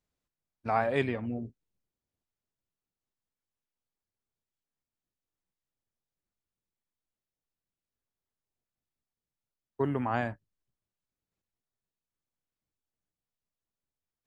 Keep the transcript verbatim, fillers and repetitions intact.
العائلي عموما. كله معاه.